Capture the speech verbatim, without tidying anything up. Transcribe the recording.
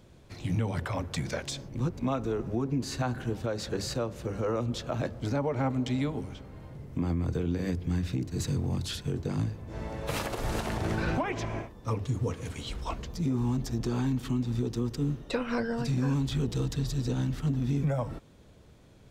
You know I can't do that. What mother wouldn't sacrifice herself for her own child? Is that what happened to yours? My mother lay at my feet as I watched her die. Wait! I'll do whatever you want. Do you want to die in front of your daughter? Don't hug her like that. Do you want your daughter to die in front of you? No.